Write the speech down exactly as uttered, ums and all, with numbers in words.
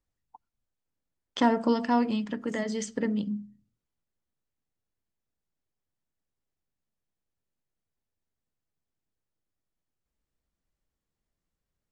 Quero colocar alguém para cuidar disso para mim.